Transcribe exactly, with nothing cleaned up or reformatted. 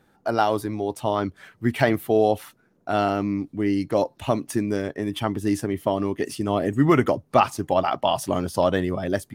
allows him more time. We came fourth. Um, we got pumped in the in the Champions League semi-final against United. We would have got battered by that Barcelona side anyway. Let's be